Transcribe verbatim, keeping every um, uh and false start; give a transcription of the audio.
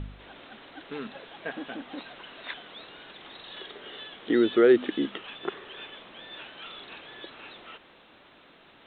Hmm. He was ready to eat.